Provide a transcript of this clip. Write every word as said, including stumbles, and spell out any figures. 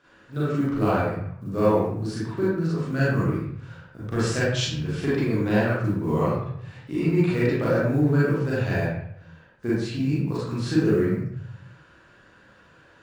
not reply, though with the quickness of memory and perception befitting a man of the world, he indicated by a movement of the head that he was considering